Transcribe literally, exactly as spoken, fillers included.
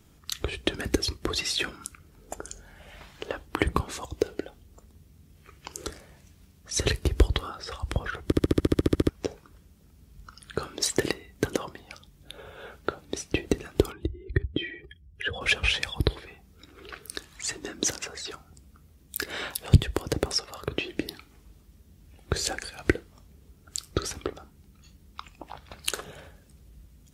que tu te mettes dans une position la plus confortable, celle qui pour toi se rapproche le plus, comme si tu allais t'endormir, comme si tu étais dans ton lit et que tu recherchais à retrouver ces mêmes sensations. Alors tu pourras t'apercevoir que tu es bien, que c'est agréable, tout simplement.